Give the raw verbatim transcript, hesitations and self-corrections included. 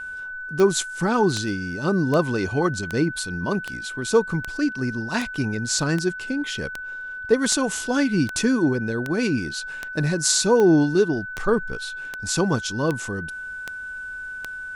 Those frowsy, unlovely hordes of apes and monkeys were so completely lacking in signs of kingship. They were so flighty, too, in their ways, and had so little purpose, and so much love for